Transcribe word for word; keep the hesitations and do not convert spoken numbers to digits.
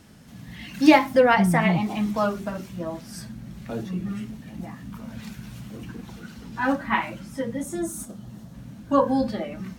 Yeah, the right side and, and both both heels. Both heels. Mm-hmm. Yeah. Okay, so this is what we'll do.